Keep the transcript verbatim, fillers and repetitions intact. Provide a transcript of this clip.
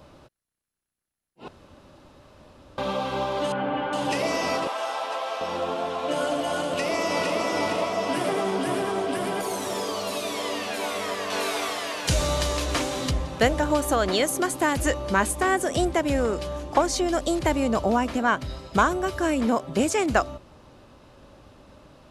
文化放送ニュースマスターズマスターズインタビュー。今週のインタビューのお相手は漫画界のレジェンド